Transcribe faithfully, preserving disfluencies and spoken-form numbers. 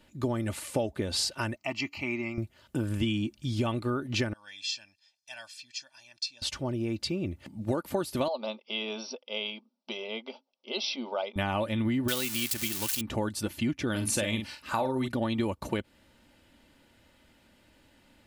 going to focus on educating the younger generation at our future I M T S twenty eighteen. Workforce development is a big issue right now, and we really need to be looking towards the future and saying, how are we going to equip